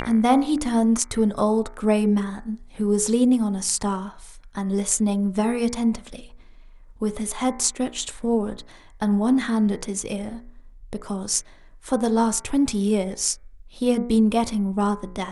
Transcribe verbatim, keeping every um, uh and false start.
And then he turned to an old grey man who was leaning on a staff and listening very attentively, with his head stretched forward and one hand at his ear, because, for the last twenty years, he had been getting rather deaf.